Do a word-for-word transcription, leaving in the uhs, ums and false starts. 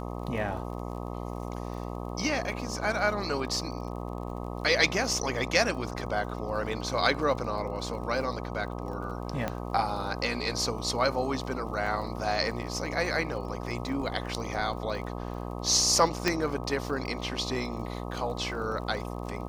Yeah. Yeah, because I, I don't know, it's... I, I guess, like, I get it with Quebec more. I mean, so I grew up in Ottawa, so right on the Quebec border. Yeah. Uh, and, and so, so I've always been around that, and it's like, I, I know, like, they do actually have, like, something of a different, interesting culture, I think,